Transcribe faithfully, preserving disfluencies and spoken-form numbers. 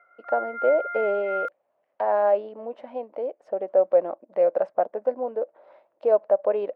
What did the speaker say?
Básicamente, eh, hay mucha gente, sobre todo, bueno, de otras partes del mundo, que opta por ir